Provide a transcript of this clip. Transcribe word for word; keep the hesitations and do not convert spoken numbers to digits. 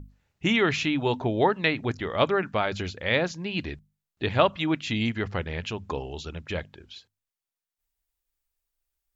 He or she will coordinate with your other advisors as needed to help you achieve your financial goals and objectives.